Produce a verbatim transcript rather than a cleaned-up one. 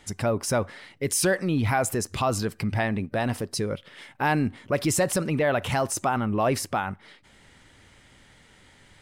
of Coke. So it certainly has this positive compounding benefit to it. And like you said something there, like health span and lifespan.